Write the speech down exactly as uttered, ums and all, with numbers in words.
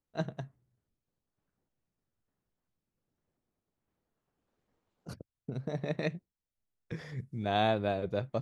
Nada, nada, estás